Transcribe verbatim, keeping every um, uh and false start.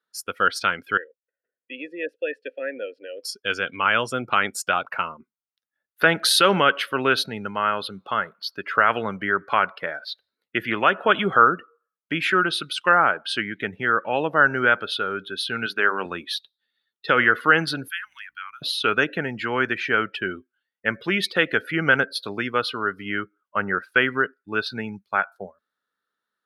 the first time through. The easiest place to find those notes is at miles and pints dot com. Thanks so much for listening to Miles and Pints, the Travel and Beer podcast. If you like what you heard, be sure to subscribe so you can hear all of our new episodes as soon as they're released. Tell your friends and family about us so they can enjoy the show too. And please take a few minutes to leave us a review on your favorite listening platform.